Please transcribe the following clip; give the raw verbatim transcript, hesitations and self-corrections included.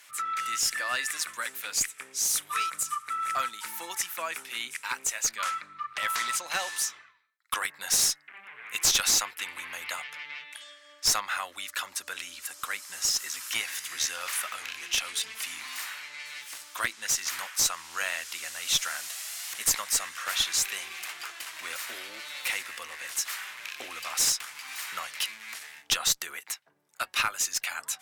Disguised as breakfast. Sweet! Only forty-five p at Tesco. Every little helps. Greatness. It's just something we made up. Somehow we've come to believe that greatness is a gift reserved for only a chosen few. Greatness is not some rare D N A strand. It's not some precious thing. We're all capable of it. All of us. Nike. Just do it. A Palace's cat.